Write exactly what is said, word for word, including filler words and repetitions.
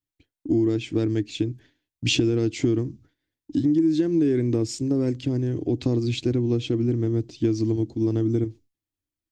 Uğraş vermek için bir şeyler açıyorum. İngilizcem de yerinde aslında. Belki hani o tarz işlere bulaşabilirim. Evet, yazılımı kullanabilirim.